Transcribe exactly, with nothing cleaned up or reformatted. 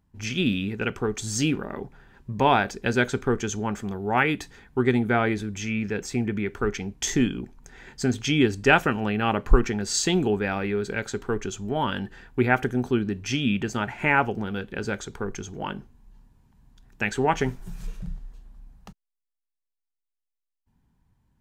g that approach zero. But as x approaches one from the right, we're getting values of g that seem to be approaching two. Since g is definitely not approaching a single value as x approaches one, we have to conclude that g does not have a limit as x approaches one. Thanks for watching.